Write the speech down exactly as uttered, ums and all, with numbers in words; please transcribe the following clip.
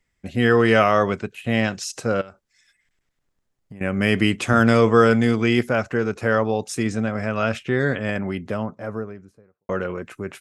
Here we are with a chance to, you know, maybe turn over a new leaf after the terrible season that we had last year, and we don't ever leave the state of Florida, which which